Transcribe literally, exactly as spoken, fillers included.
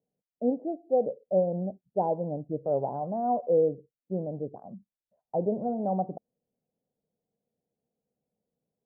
interested in diving into for a while now is human design. I didn't really know much about